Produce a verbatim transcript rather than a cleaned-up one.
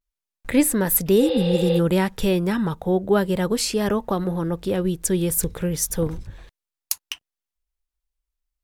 Christmas Day nĩ mĩthenya ũrĩa Kenya makũngũagĩra gũciarwo kwa mũhonokia witũ Yesu Kristo.